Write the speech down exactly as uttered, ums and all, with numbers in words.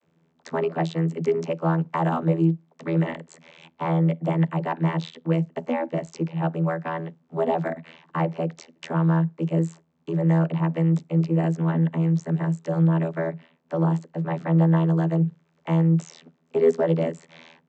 twenty questions. It didn't take long at all, maybe three minutes. And then I got matched with a therapist who could help me work on whatever. I picked trauma because even though it happened in two thousand one, I am somehow still not over the loss of my friend on nine eleven. And it is what it is.